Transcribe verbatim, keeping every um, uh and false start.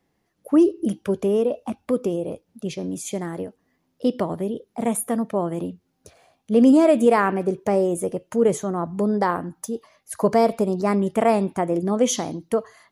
Qui il potere è potere, dice il missionario, e i poveri restano poveri. Le miniere di rame del paese, che pure sono abbondanti, scoperte negli anni trenta del Novecento,